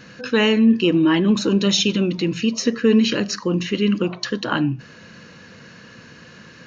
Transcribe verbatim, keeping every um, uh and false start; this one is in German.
Quellen geben Meinungsunterschiede mit dem Vizekönig als Grund für den Rücktritt an.